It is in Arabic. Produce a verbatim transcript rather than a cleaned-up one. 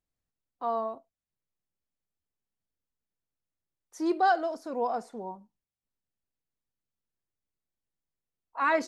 اه، طيبة، الأقصر وأسوان. عاش